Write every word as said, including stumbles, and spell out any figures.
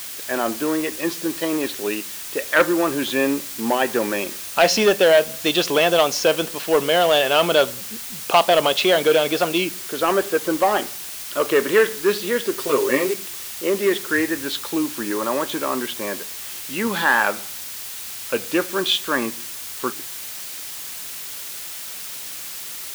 and I'm doing it instantaneously to everyone who's in my domain. I see that they're at, they just landed on seventh before Maryland, and I'm going to pop out of my chair and go down and get something to eat. Because I'm at fifth and Vine. Okay, but here's, this, here's the clue. Andy, Andy has created this clue for you, and I want you to understand it. You have a different strength for